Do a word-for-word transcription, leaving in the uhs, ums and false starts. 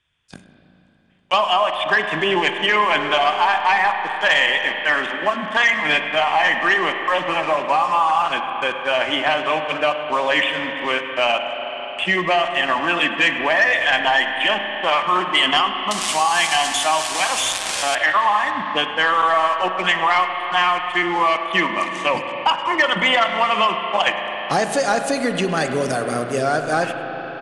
Well, Alex, great to be with you. And uh, I, I have to say, if there's one thing that uh, I agree with President Obama on, it's that uh, he has opened up relations with uh, Cuba in a really big way. And I just uh, heard the announcement flying on Southwest uh, Airlines that they're uh, opening routes now to uh, Cuba. So I'm going to be on one of those flights. I, fi- I figured you might go that route. Yeah, I've... I've...